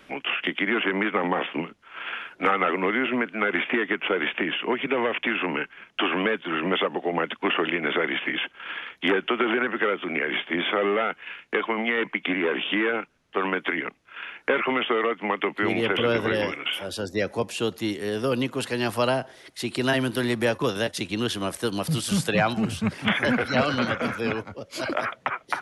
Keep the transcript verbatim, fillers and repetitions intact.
τους και κυρίως εμείς να μάθουμε να αναγνωρίζουμε την αριστεία και τους αριστείς. Όχι να βαφτίζουμε τους μέτρους μέσα από κομματικούς σωλήνες αριστείς. Γιατί τότε δεν επικρατούν οι αριστείς, αλλά έχουμε μια επικυριαρχία των μετρίων. Έρχομαι στο ερώτημα το οποίο Κύριε μου θέσατε προηγουμένως. Θα σας διακόψω ότι εδώ ο Νίκος καμιά φορά ξεκινάει με τον Ολυμπιακό. Δεν θα ξεκινούσε με, αυτές, με αυτούς τους τριάμβους. Για όνομα του Θεού.